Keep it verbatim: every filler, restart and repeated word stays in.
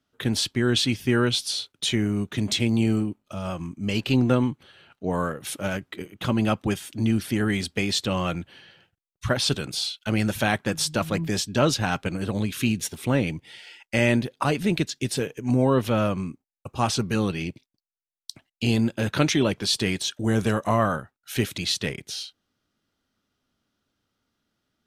conspiracy theorists to continue um, making them or uh, coming up with new theories based on precedents. I mean, the fact that stuff like this does happen, it only feeds the flame. And I think it's it's a more of um, a possibility in a country like the States where there are fifty states.